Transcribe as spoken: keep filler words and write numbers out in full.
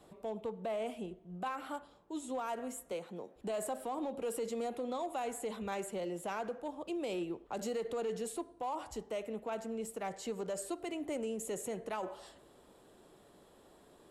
ponto br barra usuário externo. Dessa forma, o procedimento não vai ser mais realizado por e-mail. A diretora de suporte técnico-administrativo da Superintendência Central